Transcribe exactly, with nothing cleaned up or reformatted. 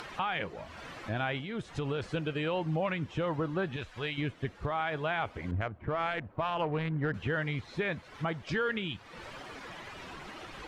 Iowa. And I used to listen to the old morning show religiously, used to cry laughing, have tried following your journey since. My journey.